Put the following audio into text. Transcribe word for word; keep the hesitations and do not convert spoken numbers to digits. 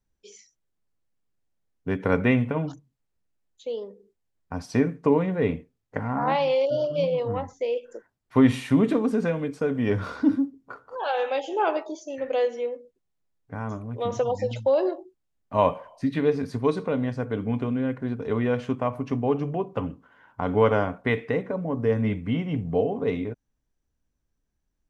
Letra D, então? Sim. Acertou, hein, velho? Aê, um Caramba. acerto. Foi chute ou você realmente sabia? Ah, eu imaginava que sim, no Brasil. Caramba, que Lança bastante doideira. coisa. Ó, se tivesse, se fosse para mim essa pergunta, eu não ia acreditar. Eu ia chutar futebol de botão. Agora, peteca moderna e biribol, velho.